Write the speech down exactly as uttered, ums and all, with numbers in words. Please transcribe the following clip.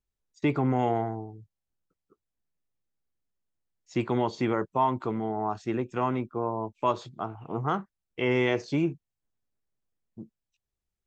Sí, como, sí, como cyberpunk, como así electrónico, post, ah, ajá. Eh, sí,